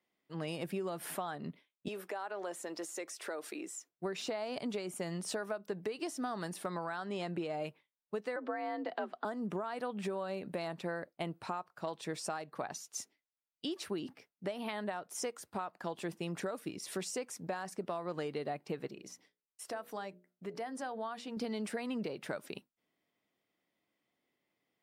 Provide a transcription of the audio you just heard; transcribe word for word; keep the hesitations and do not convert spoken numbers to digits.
If you love fun, you've got to listen to Six Trophies, where Shay and Jason serve up the biggest moments from around the N B A with their brand of unbridled joy, banter, and pop culture side quests. Each week, they hand out six pop culture-themed trophies for six basketball-related activities. Stuff like the Denzel Washington in Training Day trophy,